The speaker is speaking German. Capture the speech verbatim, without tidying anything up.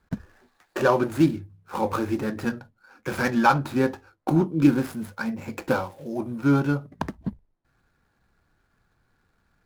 Glauben Sie, Frau Präsidentin, dass ein Landwirt guten Gewissens einen Hektar roden würde?